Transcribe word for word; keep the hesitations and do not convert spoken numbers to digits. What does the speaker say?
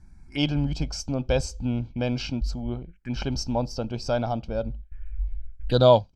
edelmütigsten und besten Menschen zu den schlimmsten Monstern durch seine Hand werden. Genau.